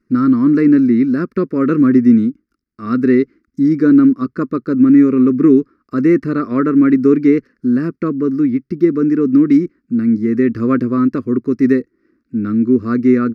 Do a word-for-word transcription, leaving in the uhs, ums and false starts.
ನಾನ್ ಆನ್ಲೈನಲ್ಲಿ laptop order ಮಾಡಿದ್ದೀನಿ, ಆದ್ರೆ ಈಗ ನಮ್ ಅಕ್ಕಪಕ್ಕದ್ ಮನೆಯೋರಲ್ಲೊಬ್ರು ಅದೇ ಥರ ಆರ್ಡರ್ ಮಾಡಿದ್ದೋರ್ಗೆ ಲ್ಯಾಪ್ಟಾಪ್ ಬದ್ಲು ಇಟ್ಟಿಗೆ ಬಂದಿರೋದ್ ನೋಡಿ ನಂಗ್ ಎದೆ ಢವ ಢವ ಅಂತ ಹೊಡ್ಕೋತಿದೆ. ನಂಗೂ ಹಾಗೇ ಆಗ್ತಿದೆ.